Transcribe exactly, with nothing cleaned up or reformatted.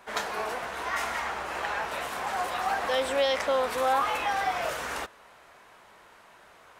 Those are really cool as well.